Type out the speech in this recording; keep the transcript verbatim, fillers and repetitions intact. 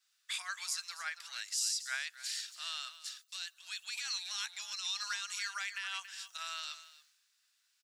heart was in the right place, right? Um, but we, we got a lot going on around here right now. Um,